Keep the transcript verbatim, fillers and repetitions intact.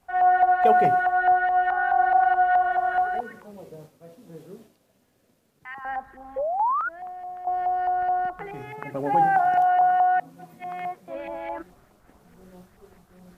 Que é o quê? Okay. Alguma coisa?